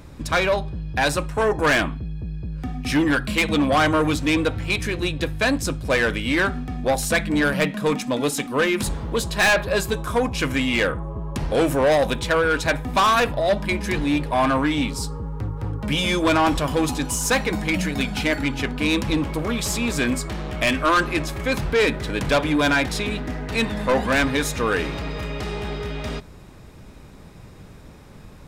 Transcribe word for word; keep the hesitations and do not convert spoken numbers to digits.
title as a program. Junior Caitlin Weimer was named the Patriot League Defensive Player of the Year, while second-year head coach Melissa Graves was tabbed as the Coach of the Year. Overall, the Terriers had five All-Patriot League honorees. B U went on to host its second Patriot League championship game in three seasons and earned its fifth bid to the W N I T in program history.